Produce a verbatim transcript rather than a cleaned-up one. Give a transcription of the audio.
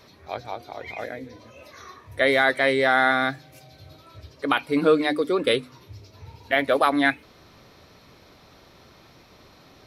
thổi thổi thổi thổi ấy. Cây cây cái bạch thiên hương nha cô chú anh chị, đang trổ bông nha.